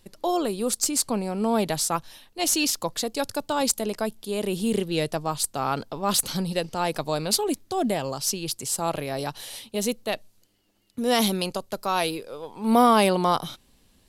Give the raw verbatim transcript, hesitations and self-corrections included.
että oli just Siskonion noidassa ne siskokset, jotka taisteli kaikki eri hirviöitä vastaan, vastaan niiden taikavoimilla. Se oli todella siisti sarja ja, ja sitten myöhemmin totta kai maailma